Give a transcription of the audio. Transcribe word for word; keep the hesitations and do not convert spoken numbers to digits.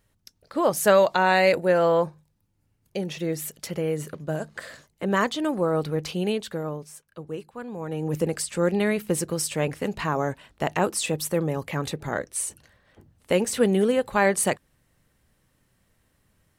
Cool. So I will introduce today's book. Imagine a world where teenage girls awake one morning with an extraordinary physical strength and power that outstrips their male counterparts. Thanks to a newly acquired sex...